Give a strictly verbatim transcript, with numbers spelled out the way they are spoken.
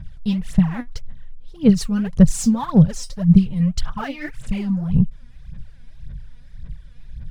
In fact, he is one of the smallest of the entire family.